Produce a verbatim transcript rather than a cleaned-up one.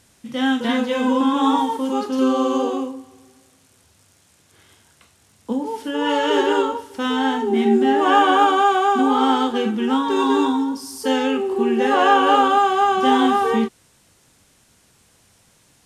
d'un vieux roman photo, aux fleurs femmes et meurs, noir et blanc, seule couleur d'un futur.